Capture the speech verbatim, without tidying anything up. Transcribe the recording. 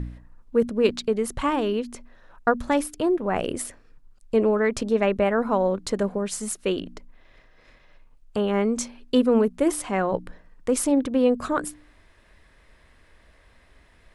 with which it is paved are placed endways in order to give a better hold to the horse's feet. And even with this help, they seem to be in constant